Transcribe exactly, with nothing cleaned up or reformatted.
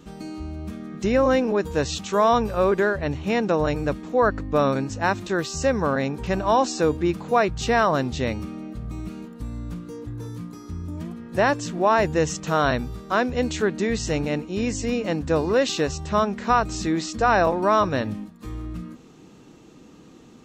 Dealing with the strong odor and handling the pork bones after simmering can also be quite challenging. That's why this time, I'm introducing an easy and delicious tonkatsu-style ramen.